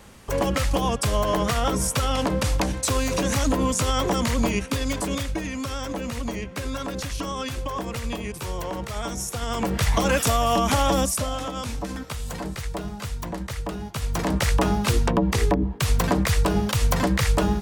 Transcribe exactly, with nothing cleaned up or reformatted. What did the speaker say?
تا به پاتا هستم تویی که هنوزم همونی نمیتونی بی من بمونی به نم چشای بارونی وابستم آره تا هستم